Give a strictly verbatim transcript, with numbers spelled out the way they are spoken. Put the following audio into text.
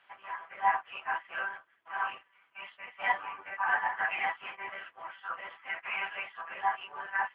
mediante la aplicación Drive, especialmente para la tarea tiene el curso de este P R sobre la divulgación.